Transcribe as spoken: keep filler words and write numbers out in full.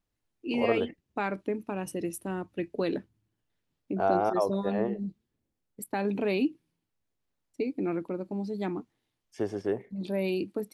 y de ahí Órale. parten para hacer esta precuela. Ah, Entonces ok. son, está el rey, ¿sí? Que no recuerdo cómo se llama. Sí, sí, sí. El rey, pues